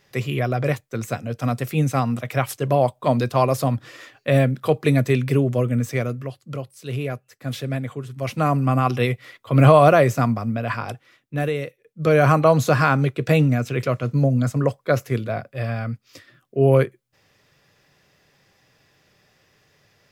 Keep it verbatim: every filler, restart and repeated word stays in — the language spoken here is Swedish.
hela berättelsen, utan att det finns andra krafter bakom. Det talas om eh, kopplingar till grov organiserad brott, brottslighet, kanske människor vars namn man aldrig kommer att höra i samband med det här. När det börjar handla om så här mycket pengar så är det klart att många som lockas till det. Eh, och